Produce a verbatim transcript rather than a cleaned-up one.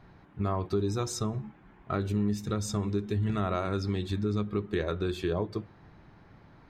Na autorização, a administração determinará as medidas apropriadas de autoproteção